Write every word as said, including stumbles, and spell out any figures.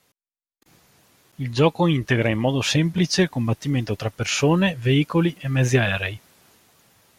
Il gioco integra in modo semplice il combattimento tra persone, veicoli e mezzi aerei.